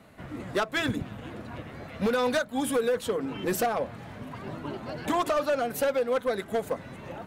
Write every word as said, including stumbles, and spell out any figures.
Ya pili, mnaongea kuhusu election, ni sawa. two thousand seven watu walikufa.